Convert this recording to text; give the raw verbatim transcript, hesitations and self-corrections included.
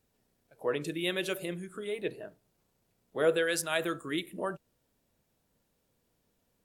according to the image of him who created him, where there is neither Greek nor Jew,